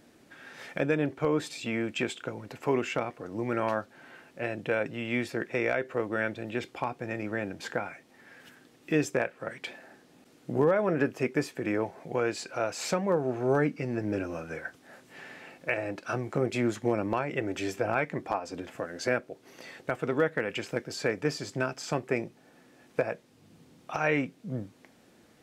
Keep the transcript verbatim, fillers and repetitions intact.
And then in post, you just go into Photoshop or Luminar, and uh, you use their A I programs and just pop in any random sky. Is that right? Where I wanted to take this video was uh, somewhere right in the middle of there. And I'm going to use one of my images that I composited for an example. Now for the record, I'd just like to say this is not something that I